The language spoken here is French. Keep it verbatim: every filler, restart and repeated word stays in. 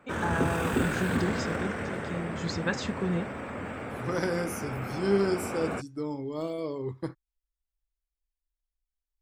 à un jeu vidéo qui s'appelle Tekken. Je sais pas si tu connais. Ouais, c'est vieux ça, dis donc, waouh!